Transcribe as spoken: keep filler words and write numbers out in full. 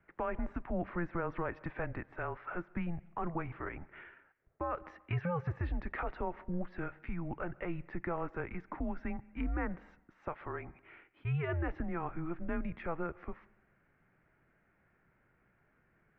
Biden's support for Israel's right to defend itself has been unwavering. But Israel's decision to cut off water, fuel and aid to Gaza is causing immense suffering. He and Netanyahu have known each other for